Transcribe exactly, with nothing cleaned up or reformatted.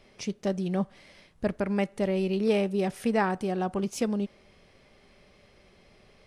cittadino per permettere i rilievi affidati alla polizia municipale